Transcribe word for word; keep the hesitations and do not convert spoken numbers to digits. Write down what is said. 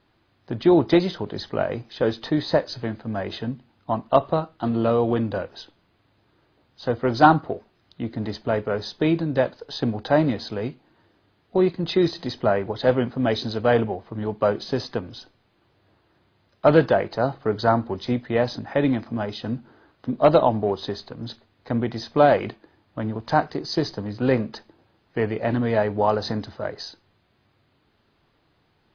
The dual digital display shows two sets of information on upper and lower windows. So for example, you can display both speed and depth simultaneously, or you can choose to display whatever information is available from your boat systems. Other data, for example G P S and heading information from other onboard systems, can be displayed when your Tactix system is linked via the N M E A wireless interface.